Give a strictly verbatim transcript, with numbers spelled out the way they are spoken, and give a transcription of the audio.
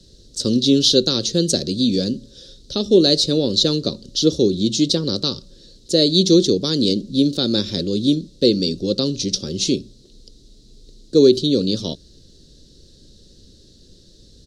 曾经是大圈仔的一员，他后来前往香港，之后移居加拿大，在一九九八年因贩卖海洛因被美国当局传讯。各位听友你好。